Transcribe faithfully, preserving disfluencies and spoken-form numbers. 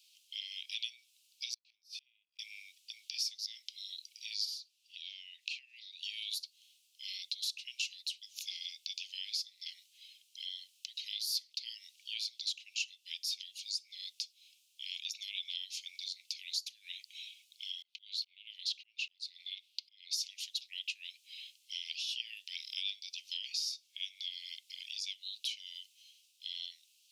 Um, and in, as you can see in, in this example is uh, Kirill used uh, those screenshots with uh, the device on them uh, because sometimes using the screenshot by itself is not uh, is not enough and doesn't tell a story uh, because a lot of our screenshots are not uh, self-explanatory. Uh, here, by adding the device and uh, uh, is able to um,